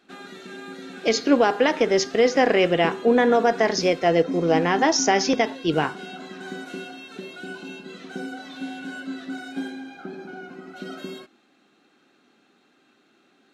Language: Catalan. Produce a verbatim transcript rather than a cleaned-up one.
És probable que després de rebre una nova targeta de coordenades s'hagi d'activar.